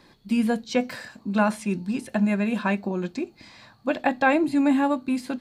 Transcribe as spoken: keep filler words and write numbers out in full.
These are check glass seed beads and they are very high quality. But at times you may have a piece or